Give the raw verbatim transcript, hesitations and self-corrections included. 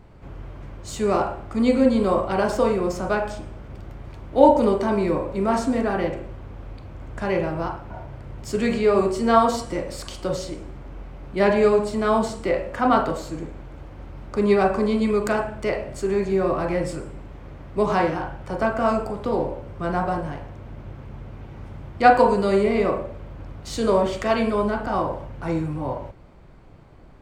主は国々の争いを裁き、多くの民を戒められる。彼らは剣を打ち直して隙とし、槍を打ち直して鎌とする。国は国に向かって剣を上げず、もはや戦うことを学ばない。ヤコブの家よ、主の光の中を歩もう。